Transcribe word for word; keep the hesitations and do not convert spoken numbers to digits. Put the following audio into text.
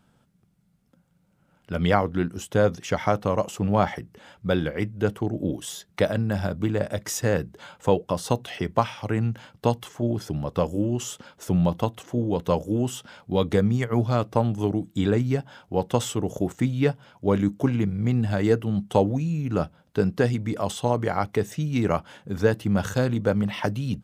لم يعد للأستاذ شحاتة رأس واحد بل عدة رؤوس كأنها بلا أجساد فوق سطح بحر تطفو ثم تغوص ثم تطفو وتغوص، وجميعها تنظر إلي وتصرخ في، ولكل منها يد طويلة تنتهي بأصابع كثيرة ذات مخالب من حديد